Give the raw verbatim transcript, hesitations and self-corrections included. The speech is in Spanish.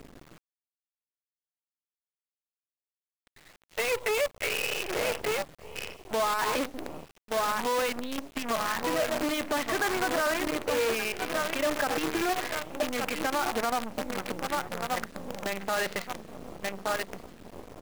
Buah, buah, buenísimo. Me, me pasó también otra vez eh, que era un capítulo en el que estaba, llevaba, llevaba, llevaba, estaba desesperado.